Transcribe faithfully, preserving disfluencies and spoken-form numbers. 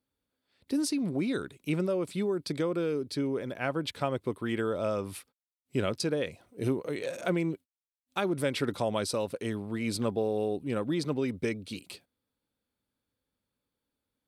Didn't seem weird, even though if you were to go to, to an average comic book reader of, you know, today, who, I mean, I would venture to call myself a reasonable, you know, reasonably big geek.